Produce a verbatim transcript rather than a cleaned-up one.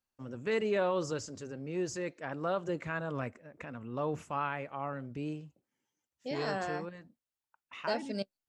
of the videos, listen to the music. I love the kind of like kind of lo-fi R and B feel yeah, to it. How definitely.